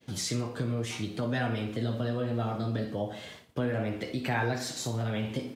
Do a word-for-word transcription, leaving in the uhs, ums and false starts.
che mi è uscito, veramente lo volevo levare da un bel po'. Poi veramente i Kallax sono veramente